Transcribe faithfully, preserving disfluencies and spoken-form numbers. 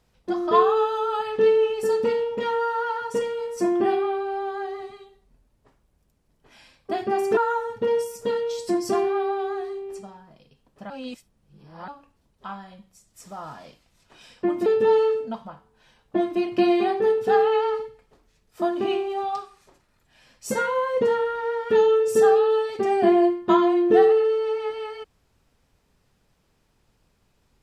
Doch all disse ting er sind so klein, denn das Grad ist Mensch zu sein. Zwei, drei, ja, eins, zwei. Und wir werden, nochmal, und wir gehen den Weg von hier, Seite an Seite, ein Weg.